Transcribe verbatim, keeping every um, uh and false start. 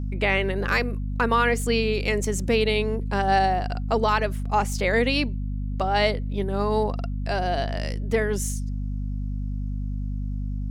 again, and I'm I'm honestly anticipating uh, a lot of austerity, but, you know, uh, there's